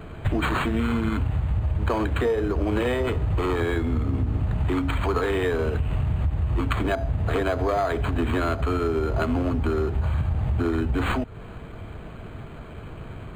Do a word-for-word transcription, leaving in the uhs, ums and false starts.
ou c'est celui dans lequel on est et, euh, et qu'il faudrait, euh, et qui n'a rien à voir et qui devient un peu un monde de, de, de fou.